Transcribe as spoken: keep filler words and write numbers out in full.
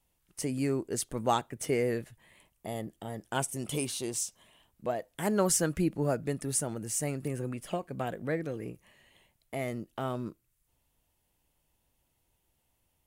to you is provocative and, and ostentatious. But I know some people who have been through some of the same things, and we talk about it regularly. And um,